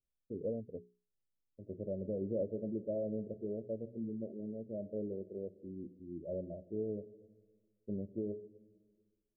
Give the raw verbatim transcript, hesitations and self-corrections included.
Sí, eran tres. Entonces realmente ahí se hace complicado mientras que vos estás respondiendo uno, se van por el otro, así, y además que tenés que